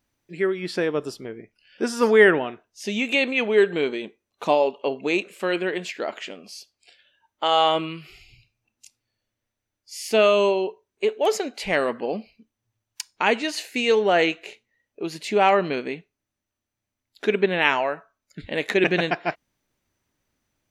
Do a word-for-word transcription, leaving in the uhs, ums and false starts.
hear what you say about this movie. This is a weird one. So you gave me a weird movie called Await Further Instructions. Um, so it wasn't terrible. I just feel like it was a two-hour movie. Could have been an hour, and it could have been an...